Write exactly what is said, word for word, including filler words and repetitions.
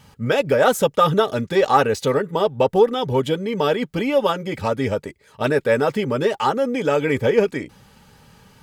મેં ગયા સપ્તાહના અંતે આ રેસ્ટોરન્ટમાં બપોરના ભોજનની મારી પ્રિય વાનગી ખાધી હતી અને તેનાથી મને આનંદની લાગણી થઈ હતી.